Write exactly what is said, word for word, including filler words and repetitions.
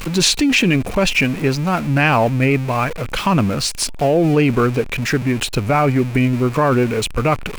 The distinction in question is not now made by economists, all labor that contributes to value being regarded as productive.